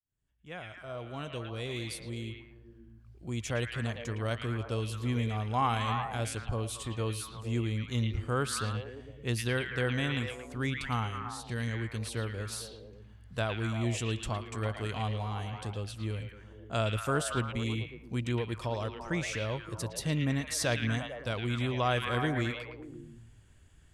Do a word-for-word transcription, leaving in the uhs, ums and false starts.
Yeah, uh, one of the ways we we try to connect directly with those viewing online as opposed to those viewing in person is there there are mainly three times during a weekend service that we usually talk directly online to those viewing. Uh, the first would be we do what we call our pre-show. It's a ten minute segment that we do live every week.